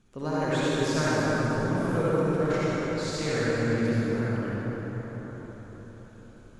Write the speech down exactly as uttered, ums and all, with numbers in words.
The latter stood silent, one foot under the pressure, staring into the ground.